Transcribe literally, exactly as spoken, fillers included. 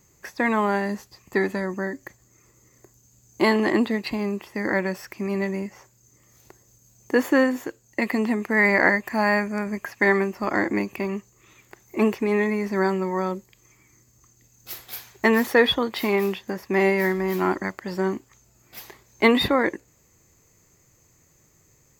externalized through their work, and the interchange through artist communities. This is a contemporary archive of experimental art making in communities around the world, and the social change this may or may not represent. In short,